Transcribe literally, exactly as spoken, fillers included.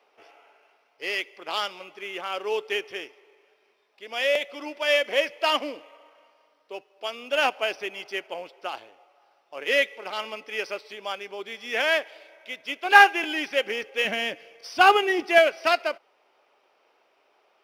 एक प्रधानमंत्री यहां रोते थे कि मैं एक रुपये भेजता हूं तो पंद्रह पैसे नीचे पहुंचता है, और एक प्रधानमंत्री यशस्वी माननीय मोदी जी है कि जितना दिल्ली से भेजते हैं सब नीचे शत